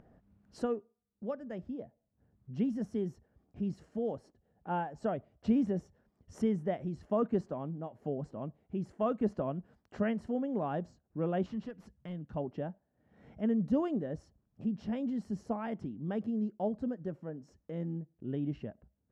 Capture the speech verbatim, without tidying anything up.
So what did they hear? Jesus says he's forced. Uh, sorry, Jesus says that he's focused on, not forced on, he's focused on transforming lives, relationships, and culture. And in doing this, he changes society, making the ultimate difference in leadership.